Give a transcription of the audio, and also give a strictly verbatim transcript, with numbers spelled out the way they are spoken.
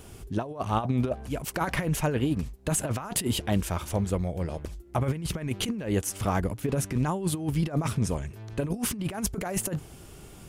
Laue Abende, ja auf gar keinen Fall Regen. Das erwarte ich einfach vom Sommerurlaub. Aber wenn ich meine Kinder jetzt frage, ob wir das genau so wieder machen sollen, dann rufen die ganz begeistert: